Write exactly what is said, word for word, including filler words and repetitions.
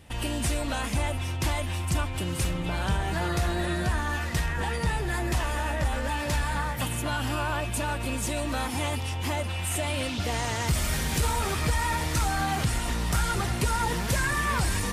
Into my head, head, talking to my heart. La la la la la la la. That's my heart talking to my head, head, saying that you're a bad boy, I'm a good girl.